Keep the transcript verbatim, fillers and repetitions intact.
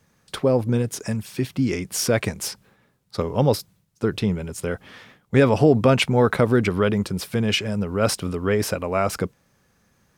twelve minutes and fifty-eight seconds. So almost thirteen minutes there. We have a whole bunch more coverage of Reddington's finish and the rest of the race at Alaska.